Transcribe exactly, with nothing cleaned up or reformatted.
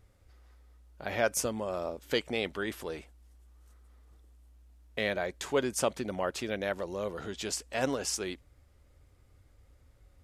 I had some uh, fake name briefly. And I twitted something to Martina Navratilova, who's just endlessly